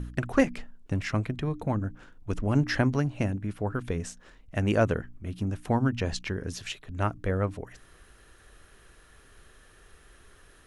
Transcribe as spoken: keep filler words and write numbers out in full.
and quick!" then shrunk into a corner, with one trembling hand before her face, and the other making the former gesture as if she could not bear a voice.